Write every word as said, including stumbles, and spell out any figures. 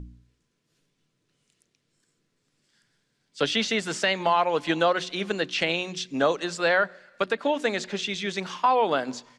So she sees the same model. If you'll notice, even the change note is there. But the cool thing is, because she's using HoloLens,